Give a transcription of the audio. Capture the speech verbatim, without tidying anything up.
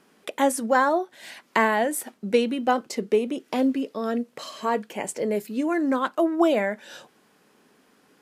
as well as Baby Bump to Baby and Beyond podcast. And if you are not aware,